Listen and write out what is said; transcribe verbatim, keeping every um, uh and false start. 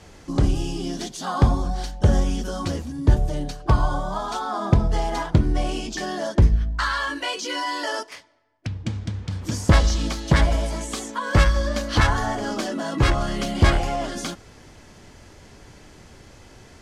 We the tone, but even with nothing on, that I made you look, I made you look. Versace dress, oh, harder with my morning hair.